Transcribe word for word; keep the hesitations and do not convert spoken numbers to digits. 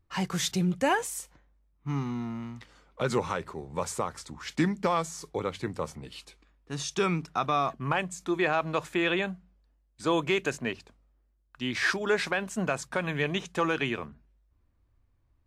Heiko, stimmt das? Hm. Also Heiko, was sagst du? Stimmt das oder stimmt das nicht? Das stimmt, aber... Meinst du, wir haben noch Ferien? So geht es nicht. Die Schule schwänzen, das können wir nicht tolerieren.